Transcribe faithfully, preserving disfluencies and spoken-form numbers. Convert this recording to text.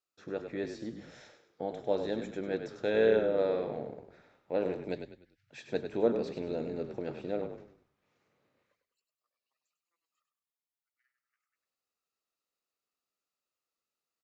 sous l'R Q S I. En troisième, je te mettrais. euh, en- Ouais, je vais te mettre, je vais te mettre Tourelle parce qu'il nous a amené notre première finale, hein.